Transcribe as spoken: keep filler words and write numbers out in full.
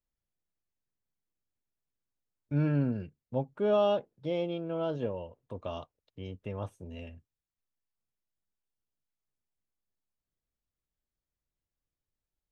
うん。僕は芸人のラジオとか聞いてますね。